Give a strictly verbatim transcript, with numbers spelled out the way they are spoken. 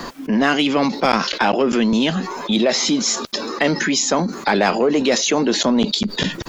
N'arrivant pas à revenir, il assiste impuissant à la relégation de son équipe.